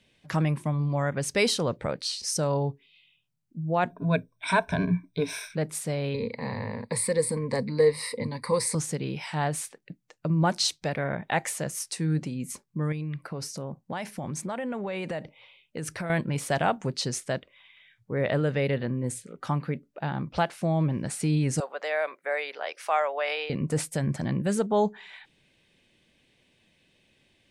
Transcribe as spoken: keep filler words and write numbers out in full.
coming from more of a spatial approach. So what would happen if, let's say, uh, a citizen that lives in a coastal city has a much better access to these marine coastal life forms, not in a way that is currently set up, which is that we're elevated in this concrete um, platform and the sea is over there, very like far away and distant and invisible.